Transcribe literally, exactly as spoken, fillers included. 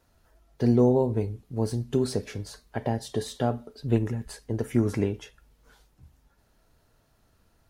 The lower wing was in two sections, attached to stub winglets in the fuselage.